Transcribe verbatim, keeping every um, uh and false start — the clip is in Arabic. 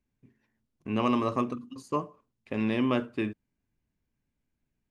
انما لما دخلت الخاصة كان يا اما